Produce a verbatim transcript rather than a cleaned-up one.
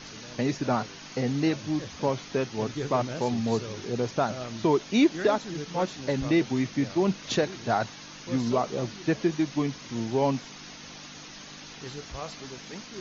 Can you see that? Enable trusted what platform model. You understand? Um, so if that is not enabled, if you don't check that, you are definitely going to run. Is it possible to think